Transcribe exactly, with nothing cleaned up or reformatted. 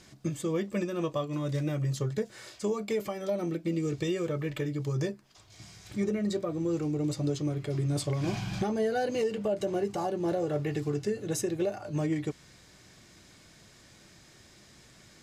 So wait பண்ணி தான் நம்ம பார்க்கணும் அது என்ன அப்படின்னு சொல்லிட்டு. ஸோ ஓகே, ஃபைனலாக நம்மளுக்கு இன்றைக்கி ஒரு பெரிய ஒரு அப்டேட் கிடைக்க போகுது. இது நினச்சி பார்க்கும்போது ரொம்ப ரொம்ப சந்தோஷமாக இருக்குது அப்படின்னு தான் சொல்லணும். நம்ம எல்லாருமே எதிர்பார்த்த மாதிரி தாறுமாறாக ஒரு அப்டேட்டை கொடுத்து ரசிகர்களை மகிழ்விக்க